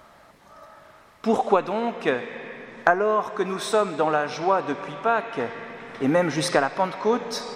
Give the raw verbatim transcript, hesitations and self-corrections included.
Pourquoi donc, alors que nous sommes dans la joie depuis Pâques, et même jusqu'à la Pentecôte,